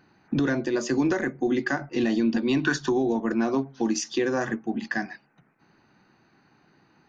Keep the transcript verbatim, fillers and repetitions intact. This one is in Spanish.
Durante la Segunda República el ayuntamiento estuvo gobernado por Izquierda Republicana.